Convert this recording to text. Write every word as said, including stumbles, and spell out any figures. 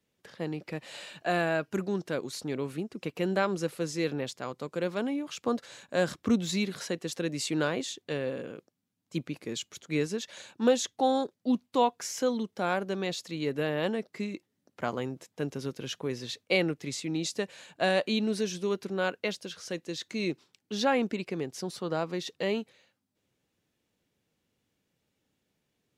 Mediterrânica. Uh, pergunta o senhor ouvinte o que é que andámos a fazer nesta autocaravana e eu respondo a reproduzir receitas tradicionais, uh, típicas portuguesas, mas com o toque salutar da mestria da Ana, que, para além de tantas outras coisas, é nutricionista uh, e nos ajudou a tornar estas receitas que já empiricamente são saudáveis em